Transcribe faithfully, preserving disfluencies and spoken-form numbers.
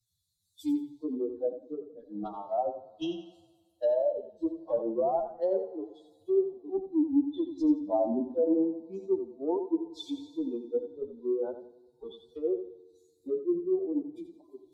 चीज को लेकर के नाराजगी है, जो परिवार है उसके दो के नीचे कोई बालिका नहीं थी तो वो इस चीज को लेकर के जो है उससे, लेकिन जो उनकी